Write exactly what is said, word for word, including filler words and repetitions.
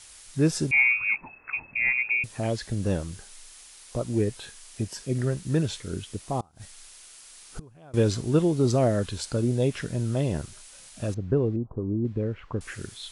This has condemned, but which its ignorant ministers defy, who have as little desire to study nature and man as ability to read their scriptures.